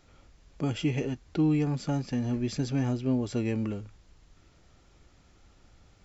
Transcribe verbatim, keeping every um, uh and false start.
but she had two young sons and her businessman husband was A gambler